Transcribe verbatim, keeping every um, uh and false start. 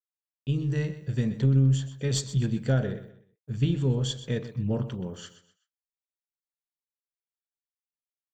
Inde venturus est judicare vivos et mortuos.